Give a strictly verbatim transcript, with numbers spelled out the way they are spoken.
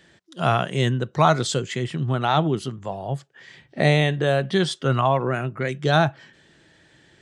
uh, in the Plot Association when I was involved, and uh, just an all-around great guy.